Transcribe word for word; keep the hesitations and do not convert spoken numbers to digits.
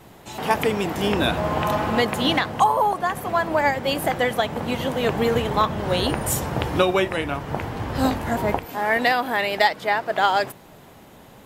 Cafe Medina. Medina. Oh, that's the one where they said there's like usually a really long wait. No wait right now. Oh, perfect. I don't know, honey. That Japa dog.